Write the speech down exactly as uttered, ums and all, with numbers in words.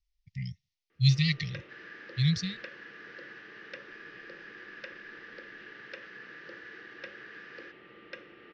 Bro, who's that guy? You know what I'm saying?